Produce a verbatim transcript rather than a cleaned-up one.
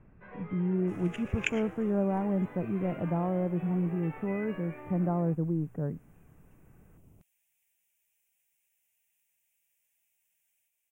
Do you, would you prefer for your allowance that you get a dollar every time you do your chores, or ten dollars a week, or